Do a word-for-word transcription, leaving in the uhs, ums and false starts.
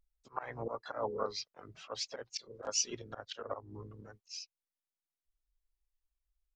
The mine worker was entrusted to oversee the natural monuments.